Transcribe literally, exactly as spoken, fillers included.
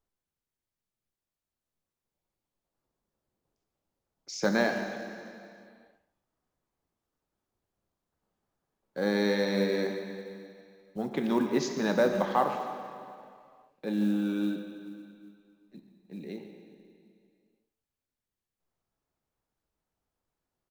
سناء. آه، ممكن نقول اسم نبات بحرف ال الايه